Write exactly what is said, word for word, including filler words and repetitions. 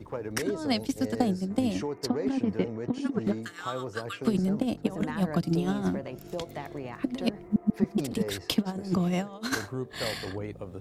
새로운 에피소드가 있는데 청나리들 동물을 갖고 있는데 여름이었거든요. 근데 그렇게 많은 거예요.